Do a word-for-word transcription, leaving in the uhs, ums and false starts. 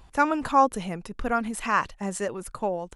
Someone called to him to put on his hat, as it was cold.